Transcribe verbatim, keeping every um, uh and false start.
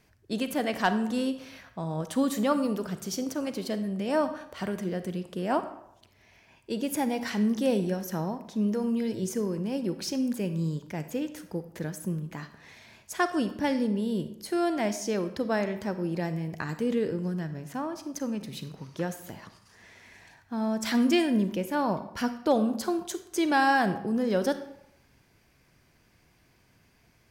이기찬의 감기 어, 조준영님도 같이 신청해 주셨는데요. 바로 들려드릴게요. 이기찬의 감기에 이어서 김동률, 이소은의 욕심쟁이까지 두 곡 들었습니다. 사구이팔님이 추운 날씨에 오토바이를 타고 일하는 아들을 응원하면서 신청해 주신 곡이었어요. 어, 장진우님께서 밖도 엄청 춥지만 오늘 여자